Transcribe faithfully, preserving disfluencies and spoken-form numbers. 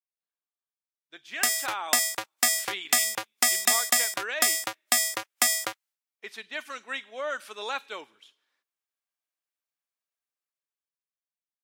The Gentile feeding in Mark chapter eight, it's a different Greek word for the leftovers.